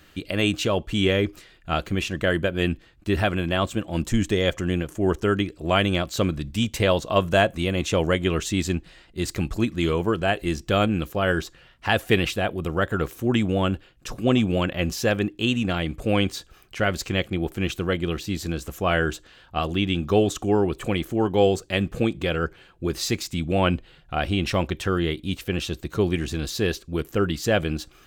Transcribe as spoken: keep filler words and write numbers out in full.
The N H L P A, uh, Commissioner Gary Bettman, did have an announcement on Tuesday afternoon at four thirty, lining out some of the details of that. The N H L regular season is completely over. That is done, and the Flyers have finished that with a record of forty-one, twenty-one, and seven, eighty-nine points. Travis Konechny will finish the regular season as the Flyers' uh, leading goal scorer with twenty-four goals and point getter with sixty-one. Uh, he and Sean Couturier each finished as the co-leaders in assists with thirty-sevens.